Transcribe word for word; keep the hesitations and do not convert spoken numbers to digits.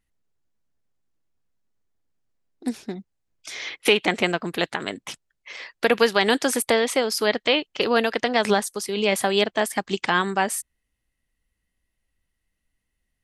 Ujú. Sí, te entiendo completamente. Pero pues bueno, entonces te deseo suerte. Qué bueno que tengas las posibilidades abiertas, que aplica a ambas.